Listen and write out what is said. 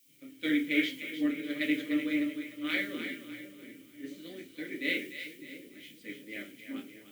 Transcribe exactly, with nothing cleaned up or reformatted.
Some thirty patients reported that their headaches went away entirely. This is only thirty days, I should say, for the average month.